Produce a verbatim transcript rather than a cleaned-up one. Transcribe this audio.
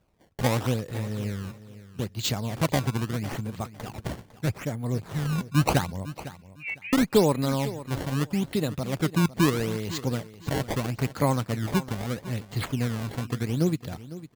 cose, eh, beh, diciamo, ha fatto anche delle grandissime vaccate, diciamolo, diciamolo. Ritornano, lo fanno tutti, ne hanno parlato tutti e siccome forse anche cronaca di football, eh, testimoniano anche delle novità,